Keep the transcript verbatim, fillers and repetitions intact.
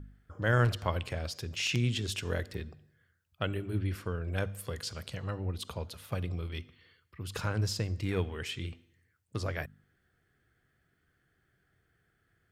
Maron's podcast, and she just directed a new movie for Netflix, and I can't remember what it's called. It's a fighting movie, but it was kind of the same deal where she was like, I